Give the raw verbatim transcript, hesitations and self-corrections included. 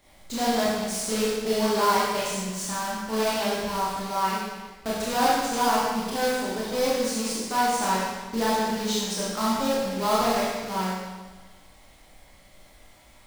Do not let me sleep or lie facing the sun or any other path to life, but throughout its life be careful that air is used by side without the conditions of comfort and well-directed life.